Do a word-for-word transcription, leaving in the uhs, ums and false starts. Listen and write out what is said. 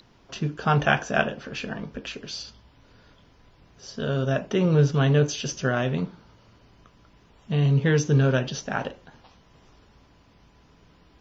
two contacts added for sharing pictures. So that ding was my notes just arriving. And here's the note I just added.